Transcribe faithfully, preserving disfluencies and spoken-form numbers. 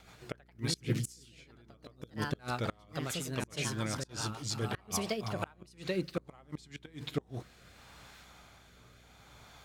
Tak myslím, že víc která ta mladší generace zvedá. Myslím, že to je i to právě, myslím, že to je i to právě, myslím, že to je i trochu